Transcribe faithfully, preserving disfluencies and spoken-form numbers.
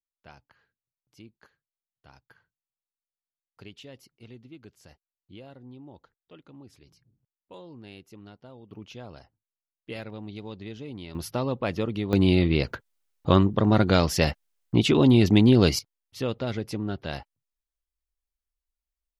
Тик-так, тик-так. Кричать или двигаться Яр не мог, только мыслить. Полная темнота удручала. Первым его движением стало подергивание век. Он проморгался. Ничего не изменилось, все та же темнота.